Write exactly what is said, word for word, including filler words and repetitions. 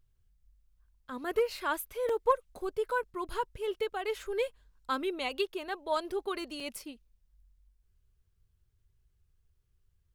আমাদের স্বাস্থ্যের ওপর ক্ষতিকর প্রভাব ফেলতে পারে শুনে আমি ম্যাগি কেনা বন্ধ করে দিয়েছি।